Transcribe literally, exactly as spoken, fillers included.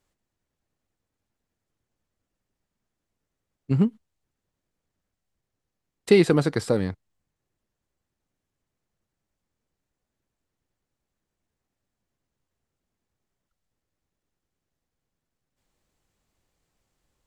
Ujú. Sí, se me hace que está bien.